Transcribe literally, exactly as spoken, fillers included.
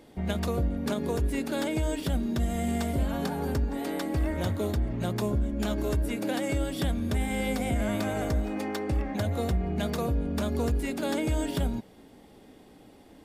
Nako, nako tika yo jamais. Nako, nako, nako tika yo jamais. Nako, nako, nako tika yo jamais.